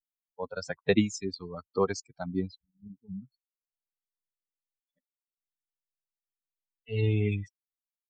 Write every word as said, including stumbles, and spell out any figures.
otras actrices o actores que también son muy buenos. Eh,